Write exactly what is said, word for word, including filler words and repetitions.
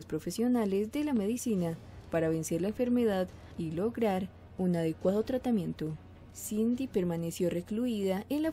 profesionales de la medicina para vencer la enfermedad y lograr un adecuado tratamiento. Cindy permaneció recluida en la